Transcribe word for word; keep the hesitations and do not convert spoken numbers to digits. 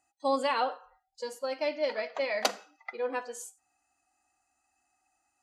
pulls out, just like I did right there. You don't have to